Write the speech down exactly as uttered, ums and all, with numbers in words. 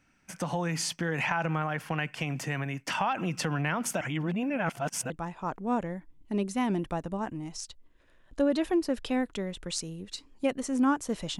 that the Holy Spirit had in my life when I came to him, and he taught me to renounce that. He redeemed it out of us by hot water and examined by the botanist. Though a difference of character is perceived, yet this is not sufficient.